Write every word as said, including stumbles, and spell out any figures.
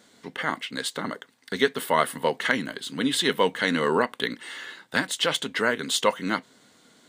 little pouch in their stomach. They get the fire from volcanoes, and when you see a volcano erupting, that's just a dragon stocking up.